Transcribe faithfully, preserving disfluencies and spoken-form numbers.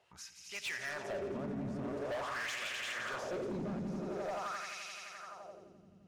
Get your hands on it. Just sixty bucks.